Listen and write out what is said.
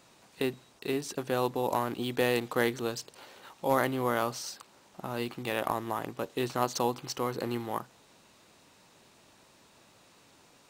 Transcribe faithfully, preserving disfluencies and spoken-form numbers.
it is available on eBay and Craigslist or anywhere else. Uh, you can get it online, but it is not sold in stores anymore.